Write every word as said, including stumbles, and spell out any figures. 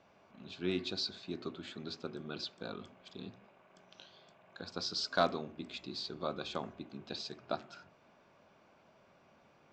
Deci vrei aici să fie totuși unde stă de mers pe el, știi? Ca asta să scadă un pic, știi, să se vadă așa un pic intersectat.